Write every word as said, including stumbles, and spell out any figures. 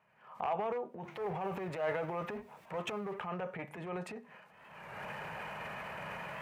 আবারও উত্তর ভারতের জায়গাগুলোতে প্রচণ্ড ঠান্ডা ফিরতে চলেছে।